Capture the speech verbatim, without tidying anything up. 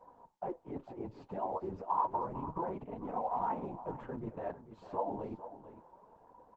it's, it still is operating great. And, you know, I attribute that solely